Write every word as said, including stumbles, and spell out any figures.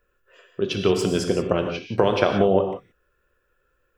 Richard Dawson is going to branch branch out more